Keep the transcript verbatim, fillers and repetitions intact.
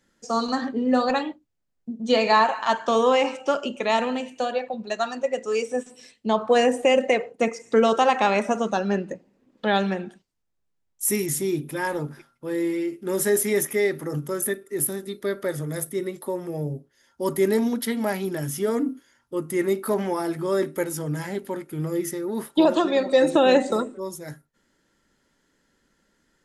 personas logran llegar a todo esto y crear una historia completamente que tú dices, no puede ser, te, te explota la cabeza totalmente, realmente. Sí, sí, claro. Eh, no sé si es que de pronto este, este tipo de personas tienen como, o tienen mucha imaginación, o tienen como algo del personaje, porque uno dice, uff, Yo ¿cómo se le también pienso ocurre tal eso. cosa?